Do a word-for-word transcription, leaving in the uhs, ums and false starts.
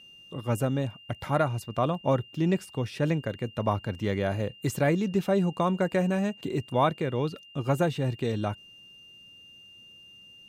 गजा में अठारह अस्पतालों और क्लिनिक्स को शेलिंग करके तबाह कर दिया गया है। इस्राएली दिफाई हुकाम का कहना है कि इतवार के रोज गजा शहर के इलाके